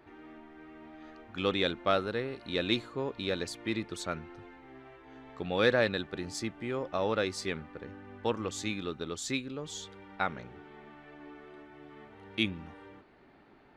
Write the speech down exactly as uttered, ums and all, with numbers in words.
Gloria al Padre, y al Hijo, y al Espíritu Santo, como era en el principio, ahora y siempre, por los siglos de los siglos. Amén. Himno.